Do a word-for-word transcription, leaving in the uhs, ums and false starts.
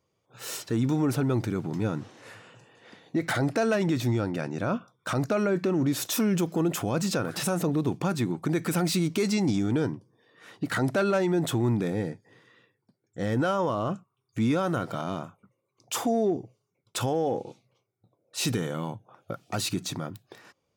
자, 이 부분을 설명드려보면 이게 강달러인 게 중요한 게 아니라 강달러일 때는 우리 수출 조건은 좋아지잖아요. 채산성도 높아지고. 근데 그 상식이 깨진 이유는 이 강달러이면 좋은데 엔화와 위안화가 초저 시대예요. 아시겠지만